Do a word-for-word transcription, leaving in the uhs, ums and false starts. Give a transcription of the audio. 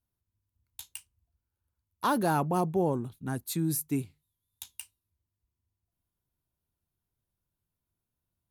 A ga-agba bọọlụ na Tusde.